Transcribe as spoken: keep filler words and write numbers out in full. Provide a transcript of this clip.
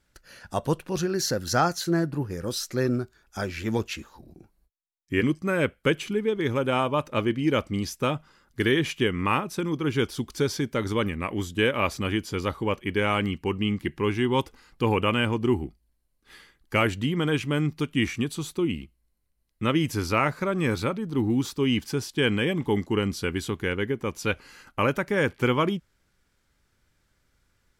a podpořily se vzácné druhy rostlin a živočichů. Je nutné pečlivě vyhledávat a vybírat místa, kde ještě má cenu držet sukcesy takzvaně na uzdě a snažit se zachovat ideální podmínky pro život toho daného druhu. Každý management totiž něco stojí. Navíc záchraně řady druhů stojí v cestě nejen konkurence vysoké vegetace, ale také trvalý